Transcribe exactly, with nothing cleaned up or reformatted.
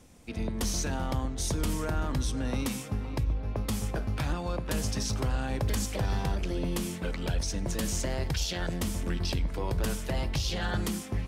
Fading sound surrounds me, a power best described as godly, at life's intersection, reaching for perfection.